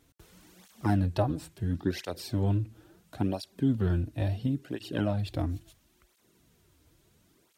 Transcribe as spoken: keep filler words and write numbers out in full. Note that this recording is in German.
Eine Dampfbügelstation kann das Bügeln erheblich erleichtern.